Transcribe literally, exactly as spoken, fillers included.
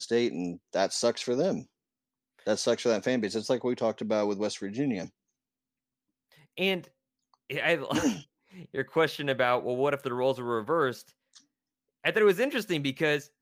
State, and that sucks for them. That sucks for that fan base. It's like we talked about with West Virginia. And I, your question about, well, what if the roles were reversed? I thought it was interesting because